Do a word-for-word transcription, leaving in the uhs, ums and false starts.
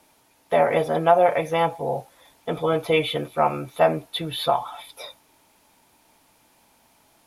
There is another example implementation from Femtosoft.